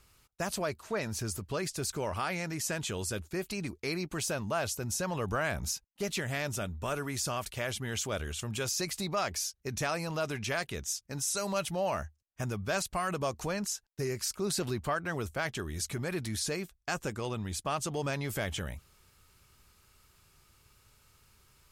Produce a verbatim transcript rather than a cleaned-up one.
That's why Quince is the place to score high-end essentials at fifty to eighty percent less than similar brands. Get your hands on buttery soft cashmere sweaters from just sixty bucks, Italian leather jackets, and so much more. And the best part about Quince, they exclusively partner with factories committed to safe, ethical, and responsible manufacturing.